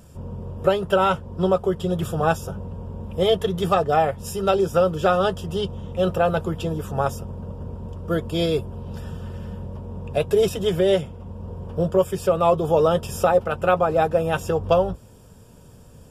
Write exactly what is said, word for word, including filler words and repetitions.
para entrar numa cortina de fumaça. Entre devagar, sinalizando já antes de entrar na cortina de fumaça. Porque é triste de ver um profissional do volante sair para trabalhar, ganhar seu pão